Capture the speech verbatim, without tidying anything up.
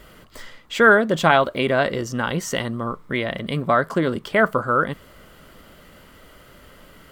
Sure, the child Ada is nice, and Maria and Ingvar clearly care for her, and